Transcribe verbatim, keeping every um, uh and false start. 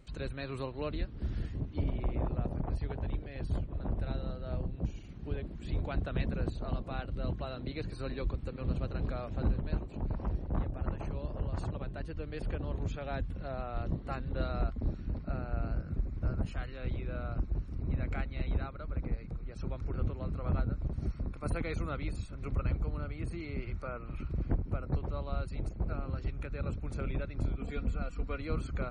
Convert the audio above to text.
tres mesos al Glòria i l'afectació que tenim és una entrada d'uns poder cinquanta metres a la part del Pla d'en Bigues, que és el lloc on també on es va trencar fa tres mesos, i a part d'això l'avantatge també és que no ha arrossegat eh, tant de, eh, de deixalla i de, i de canya i d'arbre, perquè ja s'ho van portar tot l'altra vegada. El que passa que és un avís, ens ho prenem com un avís i, i per, per tota les, la gent que té responsabilitat, institucions superiors que